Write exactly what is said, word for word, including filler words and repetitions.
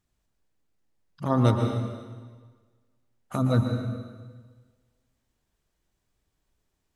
Anladım. Anladım.